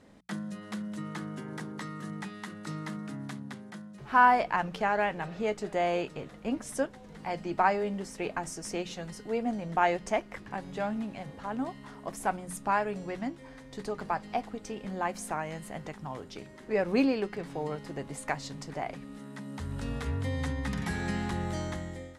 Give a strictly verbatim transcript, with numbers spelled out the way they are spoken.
Hi, I'm Chiara and I'm here today in Inkster at the Bioindustry Association's Women in Biotech. I'm joining a panel of some inspiring women to talk about equity in life science and technology. We are really looking forward to the discussion today.